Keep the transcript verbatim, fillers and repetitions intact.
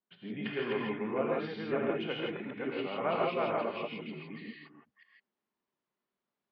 Dirige los lugares de la sacrificios sagrados a los ídolos.